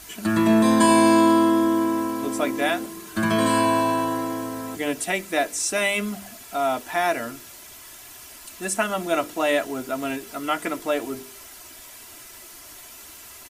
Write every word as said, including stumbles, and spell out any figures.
Looks like that. We're going to take that same uh, pattern. This time I'm going to play it with. I'm going to. I'm not going to play it with